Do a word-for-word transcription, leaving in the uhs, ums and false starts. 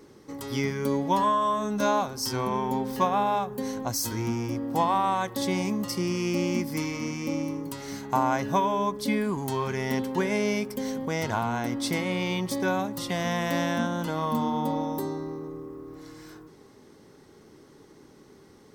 You on the sofa, asleep watching T V. I hoped you wouldn't wake when I changed the channel.